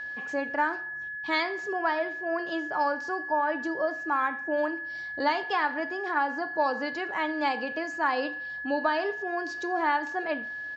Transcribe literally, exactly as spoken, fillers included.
et cetera. Hence, mobile phone is also called to a smartphone. Like everything has a positive and negative side, mobile phones too have some